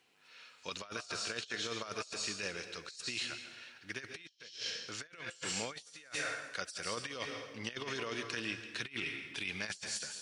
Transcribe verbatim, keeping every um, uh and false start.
od dvadeset trećeg do dvadeset devetog stiha, gde piše: verom su Mojsija, kad se rodio, njegovi roditelji krili tri meseca